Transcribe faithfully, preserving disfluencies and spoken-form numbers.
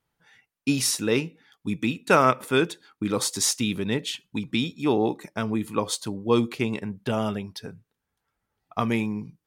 Eastleigh, we beat Dartford, we lost to Stevenage, we beat York, and we've lost to Woking and Darlington. I mean,